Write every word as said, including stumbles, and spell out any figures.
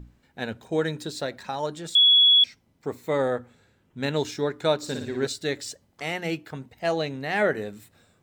And according to psychologists, prefer mental shortcuts and heuristics and a compelling narrative